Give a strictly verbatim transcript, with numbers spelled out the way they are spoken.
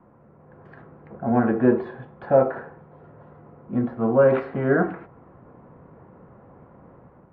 I wanted a good tuck into the legs here.